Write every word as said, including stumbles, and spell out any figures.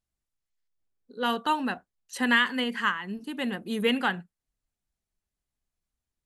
เราต้องแบบชนะในฐานที่เป็นแบบอีเวนต์ก่อน